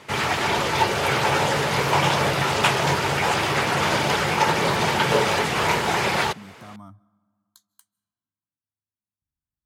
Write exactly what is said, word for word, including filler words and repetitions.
Ni tama.